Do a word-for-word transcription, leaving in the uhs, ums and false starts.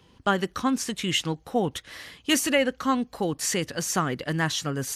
by the Constitutional Court. Yesterday, the Con Court set aside a nationalist